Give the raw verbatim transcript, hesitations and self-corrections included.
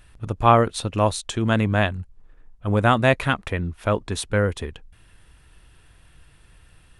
for the pirates had lost too many men, and without their captain felt dispirited.